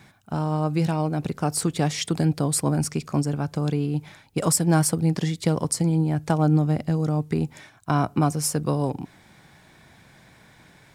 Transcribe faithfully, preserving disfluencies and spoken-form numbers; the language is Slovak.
Vyhral napríklad súťaž študentov slovenských konzervatórií, je osemnásobný držiteľ ocenenia Talent Novej Európy a má za sebou